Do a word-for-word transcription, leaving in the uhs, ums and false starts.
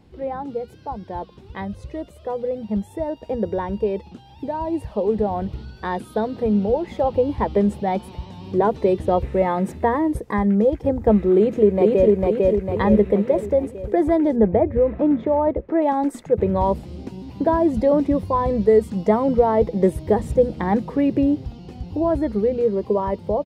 Priyank gets pumped up and strips, covering himself in the blanket. Guys, hold on, as something more shocking happens next. Love takes off Priyank's pants and make him completely naked, naked, naked, and the contestants present in the bedroom enjoyed Priyank's stripping off. Guys, don't you find this downright disgusting and creepy? Was it really required for